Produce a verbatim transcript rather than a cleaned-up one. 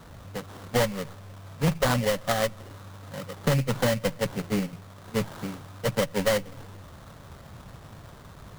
that one would reach down real hard, uh, the twenty percent of what you're doing with the, what they're providing.